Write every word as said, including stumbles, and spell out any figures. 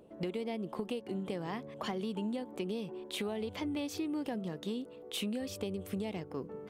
노련한 고객 응대와 관리 능력 등의 주얼리 판매 실무 경력이 중요시되는 분야라고